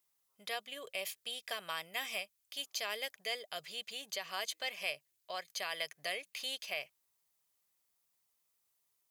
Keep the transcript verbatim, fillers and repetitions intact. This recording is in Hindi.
डब्ल्यू एफ पी का मानना है कि चालक दल अभी भी जहाज पर है और चालक दल ठीक है।